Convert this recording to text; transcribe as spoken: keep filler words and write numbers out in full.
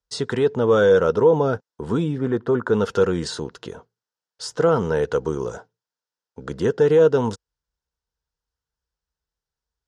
Секретного аэродрома выявили только на вторые сутки. Странно это было. Где-то рядом